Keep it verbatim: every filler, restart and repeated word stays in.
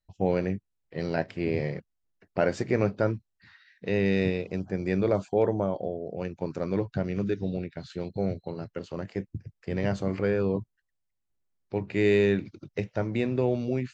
jóvenes en la que parece que no están eh, entendiendo la forma o, o encontrando los caminos de comunicación con, con las personas que tienen a su alrededor, porque están viendo muy